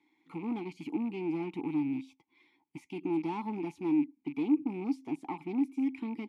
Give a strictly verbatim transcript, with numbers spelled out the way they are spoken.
Corona richtig umgehen sollte oder nicht. Es geht nur darum, dass man bedenken muss, dass auch wenn es diese Krankheit